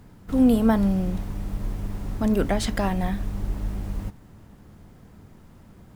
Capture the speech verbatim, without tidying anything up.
พรุ่งนี้มันวันหยุดราชการนะ